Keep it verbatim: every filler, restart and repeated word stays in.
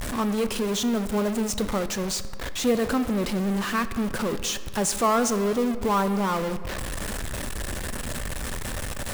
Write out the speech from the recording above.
On the occasion of one of these departures, she had accompanied him in the hackney coach as far as a little blind alley,